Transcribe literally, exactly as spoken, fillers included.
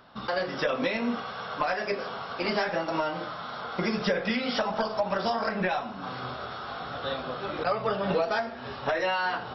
Ada dijamin, makanya kita, ini saya dan teman begitu jadi semprot kompresor rendam. Kalau proses pembuatan hanya